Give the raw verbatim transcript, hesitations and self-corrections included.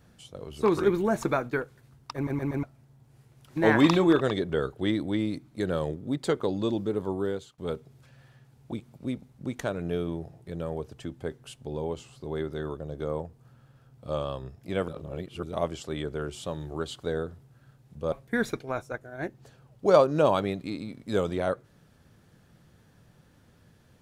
That was so pretty... it was less about Dirk. And, and, and, and oh, we knew we were going to get Dirk. We, we, you know, we took a little bit of a risk, but we, we, we kind of knew, you know, with the two picks below us, the way they were going to go. Um, you never know. Obviously, there's some risk there, but Pierce at the last second, right? Well, no. I mean, you know, the